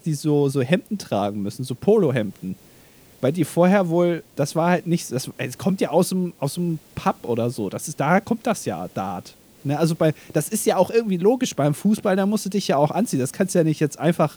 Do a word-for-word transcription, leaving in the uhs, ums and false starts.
die so, so Hemden tragen müssen, so Polohemden. Weil die vorher wohl, das war halt nicht, das, es kommt ja aus dem, aus dem Pub oder so, das ist, daher kommt das ja, Dart. Ne, also bei, das ist ja auch irgendwie logisch beim Fußball, da musst du dich ja auch anziehen. Das kannst du ja nicht jetzt einfach